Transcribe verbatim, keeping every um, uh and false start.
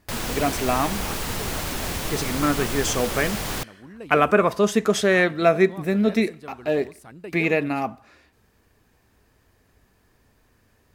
Grand Slam και συγκεκριμένα το γιου ες Open. Αλλά πέρα από αυτό σήκωσε, δηλαδή δεν είναι ότι ε, πήρε να